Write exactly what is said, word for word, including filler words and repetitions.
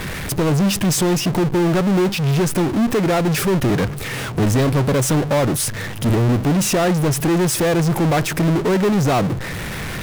pelas instituições que compõem um gabinete de gestão integrada de fronteira. O exemplo é a Operação Horus, que reúne policiais das três esferas de combate ao crime organizado.